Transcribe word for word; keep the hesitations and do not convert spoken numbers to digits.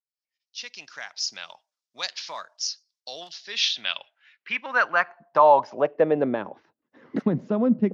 chicken crap smell, wet farts, old fish smell, people that let dogs lick them in the mouth. When someone picks